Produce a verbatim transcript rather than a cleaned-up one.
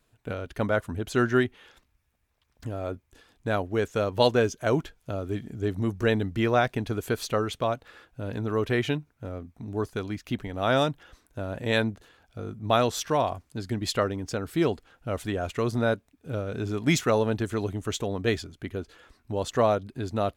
uh, to come back from hip surgery. Uh, now with uh, Valdez out, uh, they, they've moved Brandon Bielak into the fifth starter spot uh, in the rotation, uh, worth at least keeping an eye on. Uh, and uh, Miles Straw is going to be starting in center field uh, for the Astros, and that uh, is at least relevant if you're looking for stolen bases, because while Straw is not